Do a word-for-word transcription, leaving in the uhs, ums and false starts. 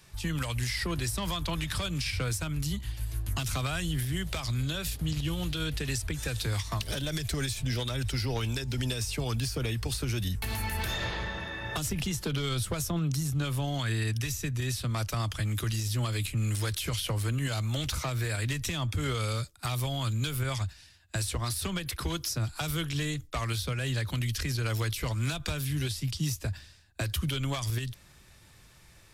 Lors du show des cent vingt ans du Crunch samedi, un travail vu par neuf millions de téléspectateurs. La météo à l'issue du journal, toujours une nette domination du soleil pour ce jeudi. Un cycliste de soixante-dix-neuf ans est décédé ce matin après une collision avec une voiture survenue à Montravers. Il était un peu euh, avant neuf heures sur un sommet de côte. Aveuglé par le soleil, la conductrice de la voiture n'a pas vu le cycliste tout de noir vêtu.